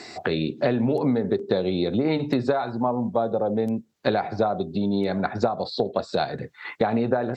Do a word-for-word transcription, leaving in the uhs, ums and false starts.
المؤمن بالتغيير لانتزاع زمام المبادرة من الأحزاب الدينية، من أحزاب السلطة السائدة. يعني إذا